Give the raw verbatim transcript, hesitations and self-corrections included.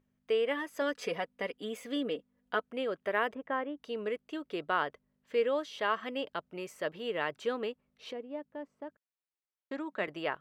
तेरह सौ छिहत्तर ईस्वी में अपने उत्तराधिकारी की मृत्यु के बाद फिरोज शाह ने अपने सभी राज्यों में शरिया का सख्त शुरू कर दिया।